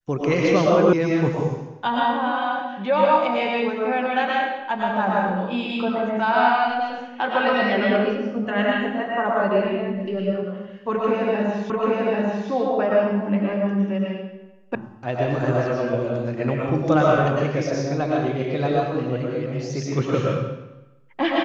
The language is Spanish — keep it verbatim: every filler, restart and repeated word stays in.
¿Por qué eso a buen tiempo? Ajá, yo eh, tuve que estar anotando y con estas árboles genealógicos que encontrar en internet para poder ir entendiendo, porque de verdad es súper complejo de entender. Es dem- es demasiado complejo de entender. En un punto la, la explicación que la que llegué es que el árbol genealógico viene en un círculo.